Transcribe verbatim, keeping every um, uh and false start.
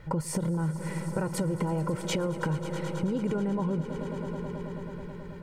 Jako srna, pracovitá jako včelka. Nikdo nemohl